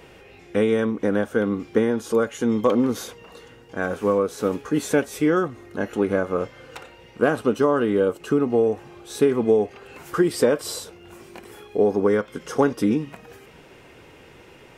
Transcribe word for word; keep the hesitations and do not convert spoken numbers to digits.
A M and F M band selection buttons, as well as some presets here. Actually have a vast majority of tunable, savable presets, all the way up to twenty.